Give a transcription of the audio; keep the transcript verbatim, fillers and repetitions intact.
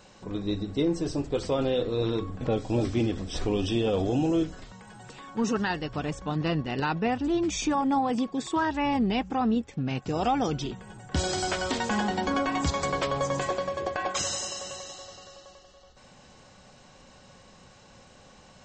Creditențe sunt persoane care cunosc bine psihologia omului. Un jurnal de corespondent de la Berlin și o nouă zi cu soare ne promit meteorologii.